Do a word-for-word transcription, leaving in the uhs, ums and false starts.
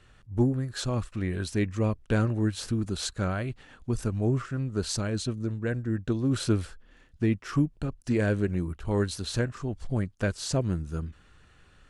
booming softly as they dropped downwards through the sky, with a motion the size of them rendered delusive. They trooped up the avenue towards the central point that summoned them.